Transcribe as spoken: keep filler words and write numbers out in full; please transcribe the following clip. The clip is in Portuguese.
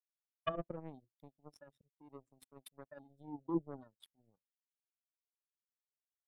Fala pra mim, o que que você acha interessante pra gente botar ali de debate primeiro?